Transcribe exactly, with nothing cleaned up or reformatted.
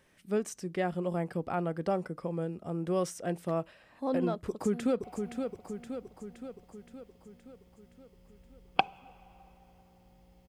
willst du gerne noch ein Kopf einer Gedanke kommen und du hast einfach Kultur, Kultur, Kultur, Kultur, Kultur, Kultur, Kultur, Kultur.